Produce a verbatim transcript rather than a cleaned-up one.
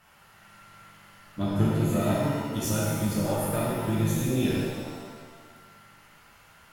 Man könnte sagen, ich sei für diese Aufgabe prädestiniert.